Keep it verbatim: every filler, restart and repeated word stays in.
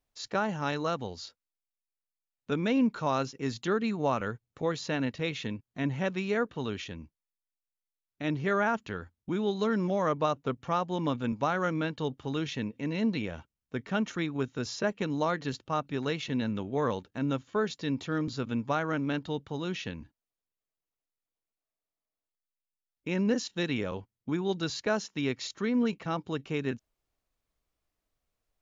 Sky-high levels. The main cause is dirty water, poor sanitation, and heavy air pollution. And hereafter, we will learn more about the problem of environmental pollution in India, the country with the second largest population in the world and the first in terms of environmental pollution. In this video, we will discuss the extremely complicated